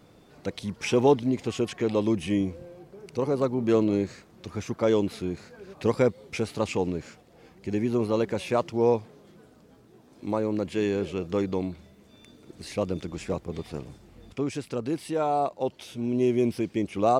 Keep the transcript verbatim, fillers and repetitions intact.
Taki przewodnik troszeczkę dla ludzi trochę zagubionych, trochę szukających, trochę przestraszonych. Kiedy widzą z daleka światło, mają nadzieję, że dojdą śladem tego światła do celu. To już jest tradycja od mniej więcej pięciu lat.